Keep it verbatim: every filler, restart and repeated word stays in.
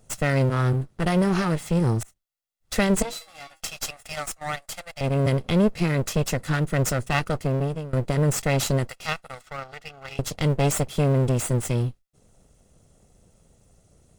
It's very long, but I know how it feels. Transitioning out of teaching feels more intimidating than any parent-teacher conference or faculty meeting or demonstration at the Capitol for a living wage and basic human decency.